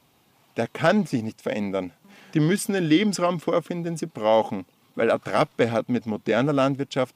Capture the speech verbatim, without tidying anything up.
der kann sich nicht verändern. Die müssen den Lebensraum vorfinden, den sie brauchen. Weil Attrappe hat mit moderner Landwirtschaft